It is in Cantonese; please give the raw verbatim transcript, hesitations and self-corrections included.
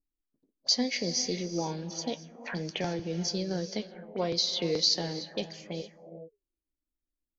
相傳是王昔曾在院子裏的槐樹上憶死。